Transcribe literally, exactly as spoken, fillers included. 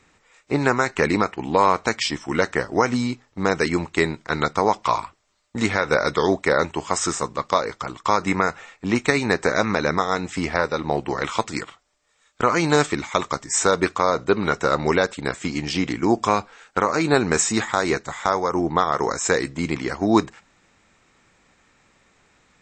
إنما كلمة الله تكشف لك ولي ماذا يمكن أن نتوقع. لهذا أدعوك أن تخصص الدقائق القادمة لكي نتأمل معا في هذا الموضوع الخطير. رأينا في الحلقة السابقة ضمن تأملاتنا في إنجيل لوقا، رأينا المسيح يتحاور مع رؤساء الدين اليهود